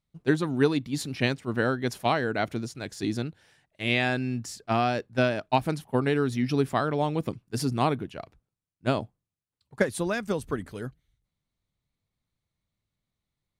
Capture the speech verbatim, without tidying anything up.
there's a really decent chance Rivera gets fired after this next season, and uh, the offensive coordinator is usually fired along with him. This is not a good job. No. Okay, so landfill's pretty clear.